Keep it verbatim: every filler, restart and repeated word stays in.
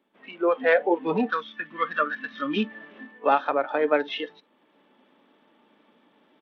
پیلوت اردنی توسط گروه دولت اسلامی و خبرهای ورزشی است.